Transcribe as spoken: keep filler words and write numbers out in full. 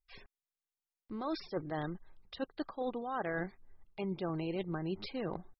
Most of them took the cold water and donated money too.